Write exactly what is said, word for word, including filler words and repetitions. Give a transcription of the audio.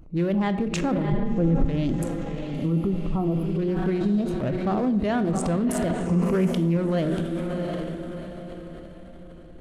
You would have your trouble with your pants. It would be punished for your greediness by falling down the stone steps and breaking your leg.